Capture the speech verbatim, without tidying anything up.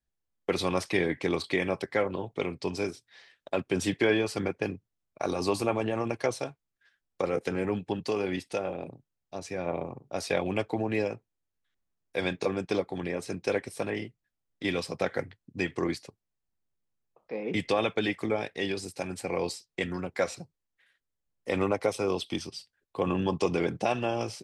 personas que, que los quieren atacar, ¿no? Pero entonces, al principio ellos se meten a las dos de la mañana a una casa para tener un punto de vista hacia, hacia una comunidad. Eventualmente la comunidad se entera que están ahí y los atacan de improviso. Ok. Y toda la película ellos están encerrados en una casa, en una casa de dos pisos, con un montón de ventanas